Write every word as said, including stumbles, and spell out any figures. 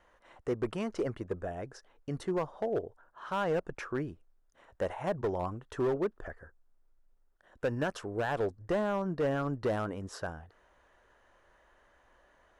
They began to empty the bags into a hole high up a tree that had belonged to a woodpecker. The nuts rattled down, down, down inside.